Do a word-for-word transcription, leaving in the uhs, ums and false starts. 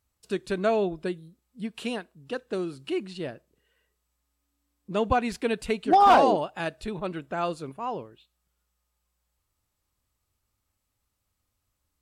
to know that you can't get those gigs yet. Nobody's going to take your Why? call at two hundred thousand followers.